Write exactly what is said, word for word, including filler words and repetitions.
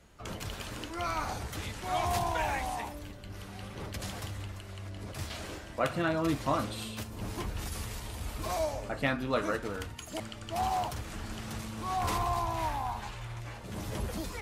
Why can't I only punch? I can't do like regular.